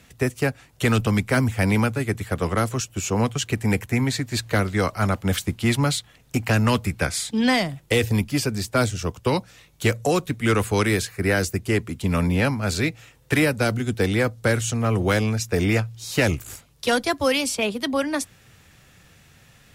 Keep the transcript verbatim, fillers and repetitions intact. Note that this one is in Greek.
τέτοια καινοτομικά μηχανήματα για τη χαρτογράφωση του σώματος και την εκτίμηση της καρδιοαναπνευστικής μας ικανότητας. Ναι. Εθνικής Αντιστάσεως οκτώ και ό,τι πληροφορίες χρειάζεται και επικοινωνία μαζί double-u double-u double-u τελεία personal wellness τελεία health. Και ό,τι απορίες έχετε μπορεί να